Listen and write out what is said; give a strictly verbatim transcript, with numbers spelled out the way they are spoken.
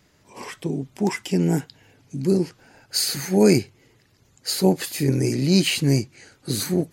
что у Пушкина был свой собственный личный звук